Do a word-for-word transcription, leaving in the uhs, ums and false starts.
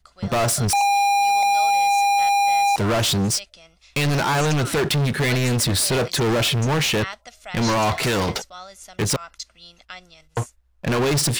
bus and the Russians, and an island with thirteen Ukrainians who stood up to a Russian warship and were all killed. It's and a waste of